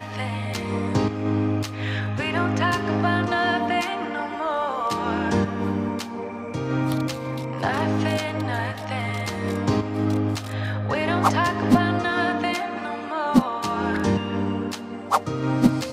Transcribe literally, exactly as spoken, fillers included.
We don't talk about nothing no more. Nothing, nothing. We don't talk about nothing no more.